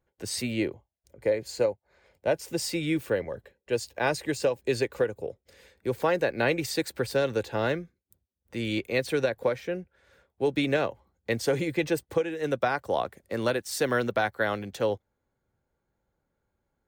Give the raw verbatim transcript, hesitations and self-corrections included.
the C U. Okay, so that's the C U framework. Just ask yourself, is it critical? You'll find that ninety-six percent of the time, the answer to that question will be no. And so you can just put it in the backlog and let it simmer in the background until